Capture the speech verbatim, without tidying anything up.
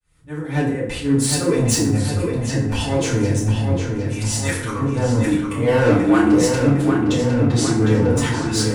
Never had it appeared so insignificant and paltry as paltry as he sniffed around the air of one distant, one distant, disagreeable task.